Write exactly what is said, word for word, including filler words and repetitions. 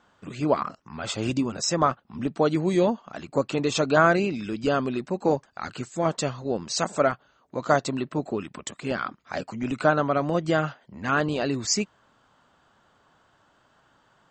Ruhiwa. Mashahidi wanasema mlipuaji huyo alikuwa akiendesha gari lililojaa milipuko akifuata huo msafara wakati mlipuko ulipotokea. Haikujulikana mara moja nani alihusika.